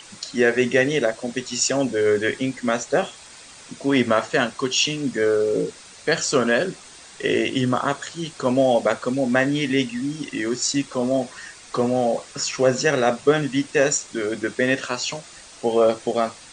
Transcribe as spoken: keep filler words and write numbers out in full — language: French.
qui avait gagné la compétition de, de Ink Master. Du coup, il m'a fait un coaching euh, personnel et il m'a appris comment, bah, comment manier l'aiguille et aussi comment, comment choisir la bonne vitesse de, de pénétration pour, pour un